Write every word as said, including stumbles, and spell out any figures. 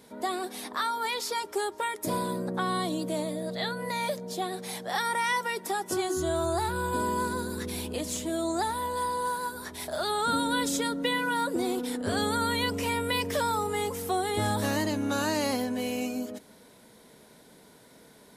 I wish I could pretend I didn't need ya, but every touch is your love, it's true love. Ooh, I should be running, ooh, you keep me coming for you. And in Miami